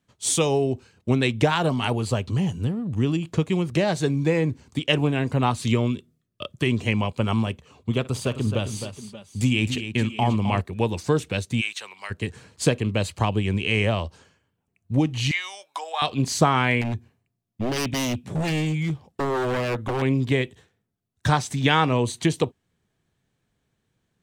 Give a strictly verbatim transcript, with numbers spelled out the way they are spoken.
So when they got him, I was like, man, they're really cooking with gas. And then the Edwin Encarnacion thing came up, and I'm like, we got the second, the second best, best D H, D H in, on the market. Well, the first best D H on the market, second best probably in the A L. Would you go out and sign maybe Puig or go and get Castellanos just to